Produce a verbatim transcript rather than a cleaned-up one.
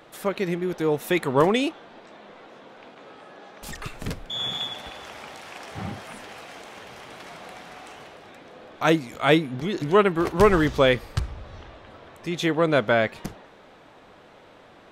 Fucking hit me with the old fake-a-roni. I I run a run a replay. D J, run that back.